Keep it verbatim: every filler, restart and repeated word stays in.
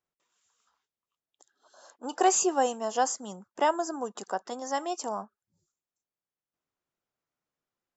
Некрасивое имя жасмин прям из мультика ты не заметила